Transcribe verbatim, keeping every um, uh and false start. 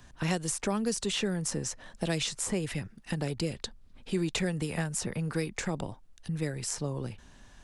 I had the strongest assurances that I should save him, and I did. He returned the answer in great trouble, and very slowly.